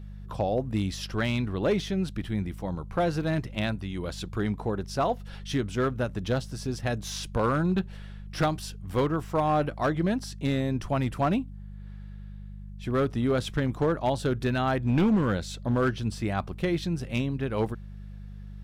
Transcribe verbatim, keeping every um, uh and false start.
called the strained relations between the former president and the U S Supreme Court itself. She observed that the justices had spurned Trump's voter fraud arguments in twenty twenty. She wrote, the U S Supreme Court also denied numerous emergency applications aimed at over